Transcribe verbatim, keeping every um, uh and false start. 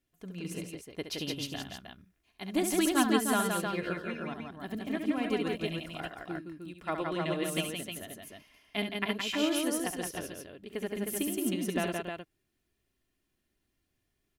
the music that changed them. And this week on this song, you'll hear a rerun of an interview I did with Benny Clark, who you probably know as Saint Vincent. And, and I chose this episode because I've been seeing news about it.